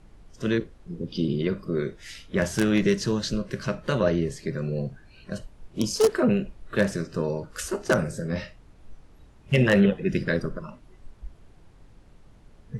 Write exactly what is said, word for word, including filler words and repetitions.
それ時よく安売りで調子乗って買ったはいいですけども、一週間くらいすると腐っちゃうんですよね。変な匂いが出てきたりとか。